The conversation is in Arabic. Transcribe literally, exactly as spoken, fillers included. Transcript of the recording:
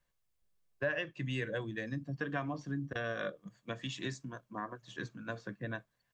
ده عيب كبير قوي، لان انت هترجع مصر انت ما فيش اسم، ما عملتش اسم لنفسك هنا.